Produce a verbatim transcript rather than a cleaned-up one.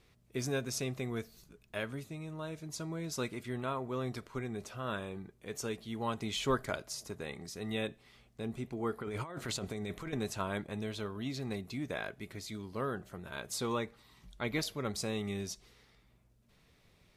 isn't that the same thing with everything in life in some ways? Like, if you're not willing to put in the time, it's like you want these shortcuts to things, and yet then people work really hard for something, they put in the time, and there's a reason they do that, because you learn from that. So, like, I guess what I'm saying is,